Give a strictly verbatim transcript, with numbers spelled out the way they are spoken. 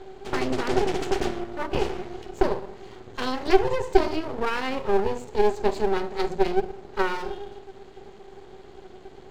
find values. Okay, so uh, let me just tell you why August is special month as well. Uh,